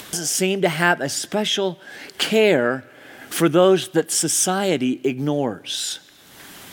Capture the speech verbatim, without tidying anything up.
doesn't seem to have a special care for those that society ignores.